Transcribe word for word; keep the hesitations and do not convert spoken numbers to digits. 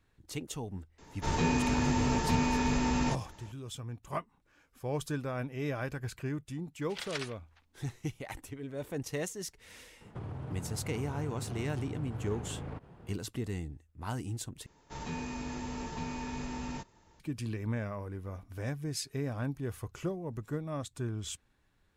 Tænk, Torben, vi behøver måske... Åh, det lyder som en drøm. Forestil dig en A I, der kan skrive dine jokes, Oliver. Ja, det vil være fantastisk. Men så skal A I jo også lære at lære mine jokes. Ellers bliver det en meget ensom ting. Dilemmaer, Oliver. Hvad hvis A I'en bliver for klog og begynder at stille